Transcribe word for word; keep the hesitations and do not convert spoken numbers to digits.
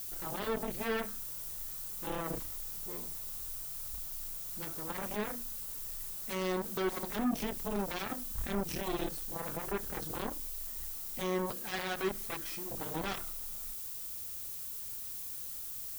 the light over here, and got the light here, and there's an M G pulling down. M G is one hundred as well, and I have a friction going up.